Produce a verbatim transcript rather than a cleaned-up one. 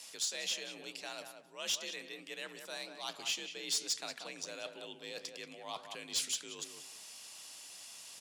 session. We kind of rushed it and didn't get everything like we should be, so this kind of cleans that up a little bit to give more opportunities for schools.